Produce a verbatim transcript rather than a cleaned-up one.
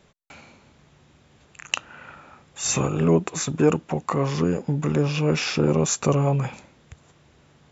салют сбер покажи ближайшие рестораны